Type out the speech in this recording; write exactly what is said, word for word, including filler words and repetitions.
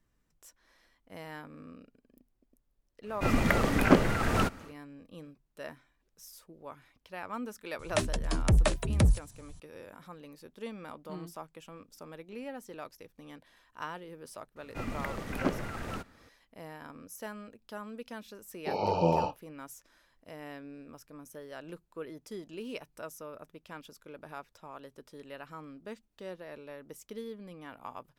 Eh, lagstiftningen är egentligen inte så krävande skulle jag vilja säga. Alltså det finns ganska mycket handlingsutrymme och de mm. saker som, som regleras i lagstiftningen är i huvudsak väldigt bra. Eh, sen kan vi kanske se att det kan finnas eh, vad ska man säga, luckor i tydlighet. Alltså att vi kanske skulle behövt ha lite tydligare handböcker eller beskrivningar av